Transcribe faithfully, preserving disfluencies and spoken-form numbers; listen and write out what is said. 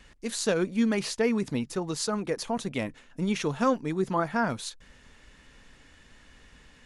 If so, you may stay with me till the sun gets hot again, and you shall help me with my house."